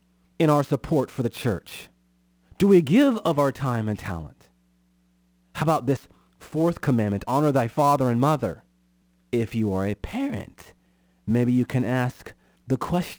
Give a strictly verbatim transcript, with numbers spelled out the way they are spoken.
in our support for the church? Do we give of our time and talent? How about this fourth commandment, honor thy father and mother? If you are a parent, maybe you can ask the question,